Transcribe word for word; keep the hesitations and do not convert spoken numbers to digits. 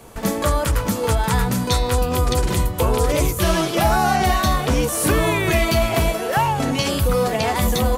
por tu amor. Por eso llora y sufre mi corazón.